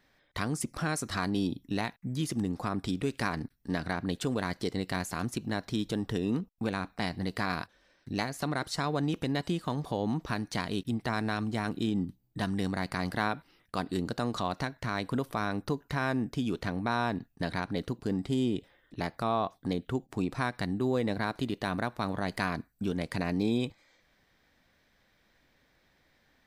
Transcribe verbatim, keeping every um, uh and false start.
ทั้งสิบห้าสถานีและยี่สิบเอ็ดความถี่ด้วยกันนะครับในช่วงเวลา เจ็ดนาฬิกาสามสิบนาทีจนถึงเวลา แปดนาฬิกาและสำหรับเช้าวันนี้เป็นหน้าที่ของผมพันจ่าเอกอินตานามยางอินดำเนินรายการครับก่อนอื่นก็ต้องขอทักทายคุณผู้ฟังทุกท่านที่อยู่ทางบ้านนะครับในทุกพื้นที่และก็ในทุกภูมิภาคกันด้วยนะครับที่ติดตามรับฟังรายการอยู่ในขณะนี้